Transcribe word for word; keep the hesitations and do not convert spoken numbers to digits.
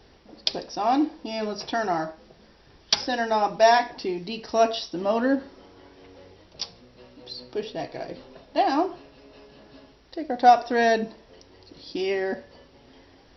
Clicks on. And let's turn our center knob back to declutch the motor. Oops, push that guy down. Take our top thread to here.